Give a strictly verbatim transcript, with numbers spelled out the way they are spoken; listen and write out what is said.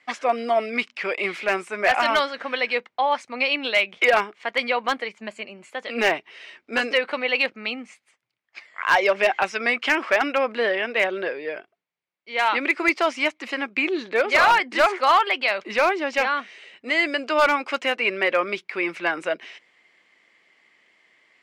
Måste ha någon mikroinfluencer med. Alltså ah. någon som kommer lägga upp asmånga inlägg. Ja. För att den jobbar inte riktigt med sin Insta typ. Nej. Men fast du kommer lägga upp minst. Ah, jag vet, alltså, men kanske ändå blir en del nu ju. Ja. Ja, men det kommer ju ta oss jättefina bilder och så. Ja, du ja. ska lägga upp. Ja, ja, ja, ja. Nej, men då har de kvoterat in mig då, mikroinfluensen.